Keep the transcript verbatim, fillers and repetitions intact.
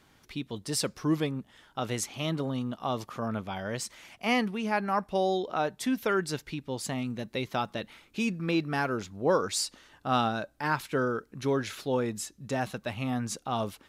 people disapproving of his handling of coronavirus. And we had in our poll uh, two-thirds of people saying that they thought that he'd made matters worse uh, after George Floyd's death at the hands of